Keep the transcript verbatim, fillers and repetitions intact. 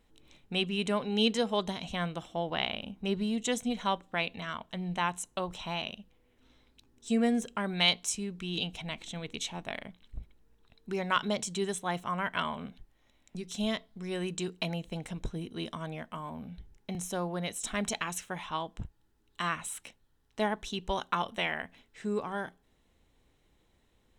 Maybe you don't need to hold that hand the whole way. Maybe you just need help right now, and that's okay. Humans are meant to be in connection with each other. We are not meant to do this life on our own. You can't really do anything completely on your own. And so when it's time to ask for help, ask. There are people out there who are